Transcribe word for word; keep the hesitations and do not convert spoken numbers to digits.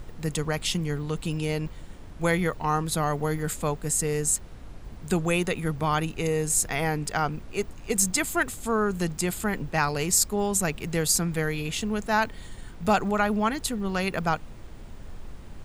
the direction you're looking in, where your arms are, where your focus is, the way that your body is. And um, it it's different for the different ballet schools. Like there's some variation with that. But what I wanted to relate about